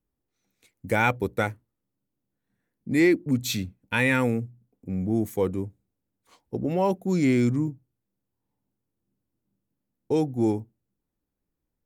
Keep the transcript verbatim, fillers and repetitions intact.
ga-apụta na-ekpuchi anyanwụ mgbe ụfọdụ. Okpomọkụ ga-eru ogo